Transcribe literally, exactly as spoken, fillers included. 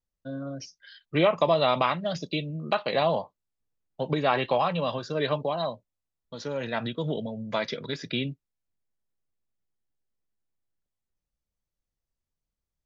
Ờ, Riot có bao giờ bán skin đắt vậy đâu. Hồi, bây giờ thì có nhưng mà hồi xưa thì không có đâu. Hồi xưa thì làm gì có vụ mà vài triệu một cái skin.